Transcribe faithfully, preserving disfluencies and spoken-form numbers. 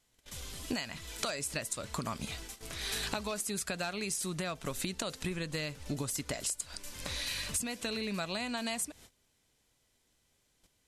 Ne, ne, to je sredstvo ekonomije. A gosti u Skadarliji su deo profita od privrede ugostiteljstva. Smeta li Marlena, ne smeta